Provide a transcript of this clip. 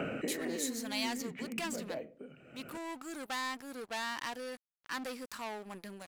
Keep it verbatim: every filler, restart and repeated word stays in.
बिखुंनि सुजुनाया जोबोद गाज्रिमोन। बिखौ गोरोबा गोरोबा आरो आन्दायहोथाव मोनदोंमोन।